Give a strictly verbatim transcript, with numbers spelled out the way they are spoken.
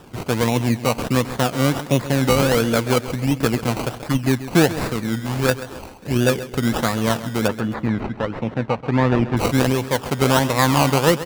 Nous avons d'une part neuf cent onze confondant la voie publique avec un circuit de course, nous disait le commissariat de la police municipale. Son comportement avait été signalé aux forces de l'ordre à main de